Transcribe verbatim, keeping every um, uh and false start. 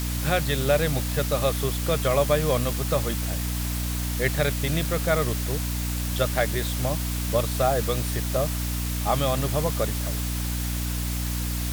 ଖୋର୍ଦ୍ଧା ଜିଲ୍ଲାରେ ମୁଖ୍ୟତଃ ଶୁଷ୍କ ଜଳବାୟୁ ଅନୁଭୂତ ହୋଇଥାଏ। ଏଠାରେ ତିନି ପ୍ରକାର ଋତୁ ଯଥା ଗ୍ରୀଷ୍ମ, ବର୍ଷା ଏବଂ ଶୀତ ଆମେ ଅନୁଭବ କରିଥାଉ।